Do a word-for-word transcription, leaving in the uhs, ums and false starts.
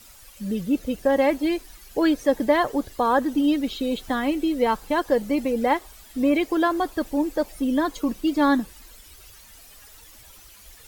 मिगी फिकर ऐ जे होई सकदा ऐ उत्पाद दियें विशेशताएं दी व्याख्या करदे बेल्लै मेरे कोला म्हत्तवपूर्ण तफसीलां छुड़की जान।